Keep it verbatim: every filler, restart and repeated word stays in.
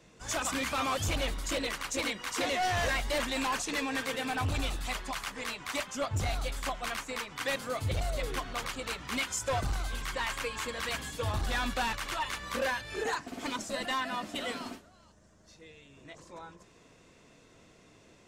Trust me fam, I'll chin him, chin him, chin him, chin him. Like Devlin, I'll chin him on the rhythm and I'm winning. Head top spinning, get dropped, yeah, get top when I'm singing. Bedrock, yeah, step up, no kidding. Next stop, Eastside Station event store. Yeah, I'm back, and I swear down, I'll kill him. Next one.